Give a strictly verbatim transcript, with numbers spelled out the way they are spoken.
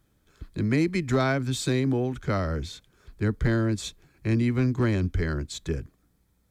and maybe drive the same old cars their parents and even grandparents did.